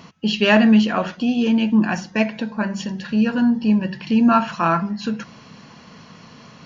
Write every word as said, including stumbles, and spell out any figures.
Ich werde mich auf diejenigen Aspekte konzentrieren, die mit Klimafragen zu tun haben.